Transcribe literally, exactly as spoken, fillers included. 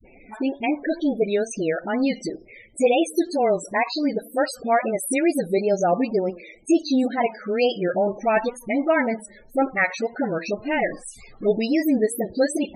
and cooking videos here on YouTube. Today's tutorial is actually the first part in a series of videos I'll be doing teaching you how to create your own projects and garments from actual commercial patterns. We'll be using the Simplicity